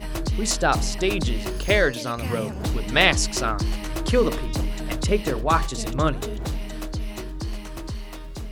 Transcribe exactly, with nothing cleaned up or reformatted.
We stop stages and carriages on the road with masks on, kill the people, and take their watches and money.